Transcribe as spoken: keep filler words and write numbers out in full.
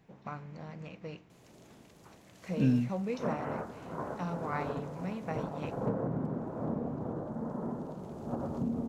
bằng uh, nhạc Việt. Thì ừ. không biết là uh, ngoài mấy bài nhạc